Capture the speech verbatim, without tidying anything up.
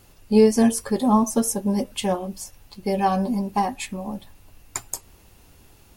Users could also submit jobs to be run in batch mode.